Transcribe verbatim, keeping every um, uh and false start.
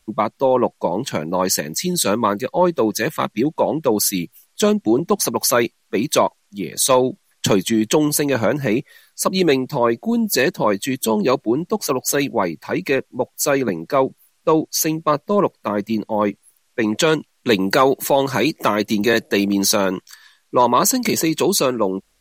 伯多祿廣場內成千上萬嘅哀悼者發表講道時，將本篤十六世比作耶穌。隨住鐘聲嘅響起，十二名抬棺者抬住裝有本篤十六世遺體嘅木製靈柩到聖伯多祿大殿外，並將靈柩放喺大殿嘅地面上。羅馬星期四早上龍